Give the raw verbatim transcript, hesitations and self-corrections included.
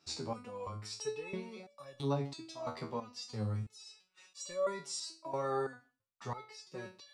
It's about dogs. Today I'd like to talk about steroids. Steroids are drugs that